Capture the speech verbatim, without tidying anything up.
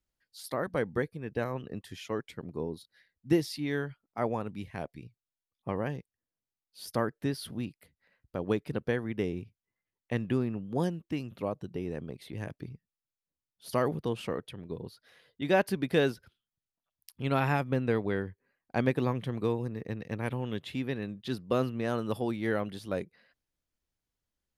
Start by breaking it down into short term goals. This year, I want to be happy. All right. Start this week by waking up every day and doing one thing throughout the day that makes you happy. Start with those short term goals. You got to, because, you know, I have been there where I make a long term goal and, and, and I don't achieve it, and it just bums me out. And the whole year, I'm just like,